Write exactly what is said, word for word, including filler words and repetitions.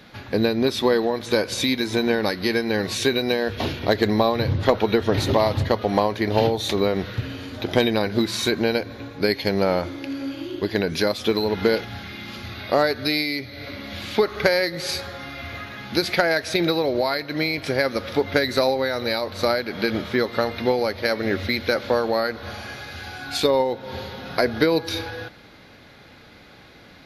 And then this way, once that seat is in there and I get in there and sit in there, I can mount it a couple different spots, a couple mounting holes, so then depending on who's sitting in it, they can uh, we can adjust it a little bit. Alright, the foot pegs, this kayak seemed a little wide to me to have the foot pegs all the way on the outside. It didn't feel comfortable like having your feet that far wide. So I built